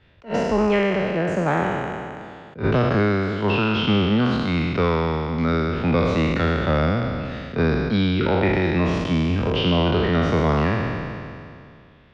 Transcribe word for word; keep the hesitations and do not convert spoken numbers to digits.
wspomniane dofinansowanie. Tak, złożyliśmy wnioski do Fundacji K K H i obie jednostki otrzymały dofinansowanie.